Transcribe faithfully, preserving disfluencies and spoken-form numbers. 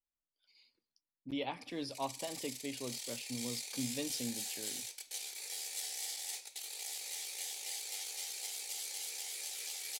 The actor's authentic facial expression was convincing the jury.